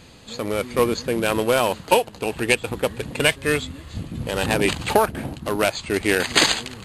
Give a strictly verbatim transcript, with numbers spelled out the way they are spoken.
So I'm going to throw this thing down the well. Oh, don't forget to hook up the connectors, and I have a torque arrestor here.